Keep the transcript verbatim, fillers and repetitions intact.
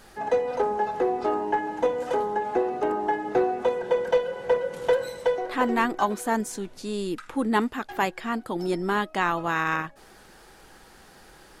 ท่านนางอองซันซูจีผู้นำพรรคฝ่ายค้านของเมียนมากล่าวว่า